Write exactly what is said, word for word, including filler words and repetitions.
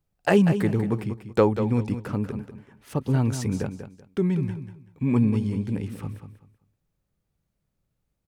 ꯑꯩꯅ ꯀꯩꯗꯧꯕꯒꯤ ꯇꯧꯔꯤꯅꯣꯗꯤ ꯈꯪꯗꯅ ꯐꯛꯂꯥꯡꯁꯤꯡꯗ ꯇꯨꯃꯤꯟꯅ ꯃꯨꯟꯅ ꯌꯦꯡꯗꯨꯅ ꯑꯩ ꯐꯝꯃꯤ꯫